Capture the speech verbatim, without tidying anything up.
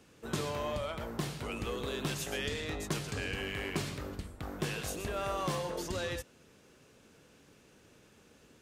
Where loneliness fades to pain, there's no place.